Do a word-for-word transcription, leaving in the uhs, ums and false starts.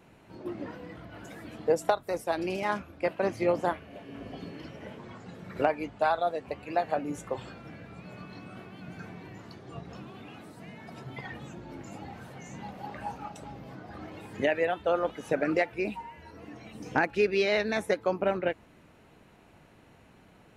Esta artesanía, qué preciosa. La guitarra de Tequila Jalisco. ¿Ya vieron todo lo que se vende aquí? Aquí viene, se compra un recurso.